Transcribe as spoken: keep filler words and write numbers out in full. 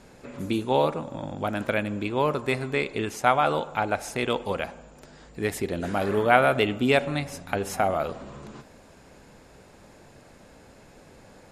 vigor, van a entrar en vigor desde el sábado a las cero horas, es decir, en la madrugada del viernes al sábado.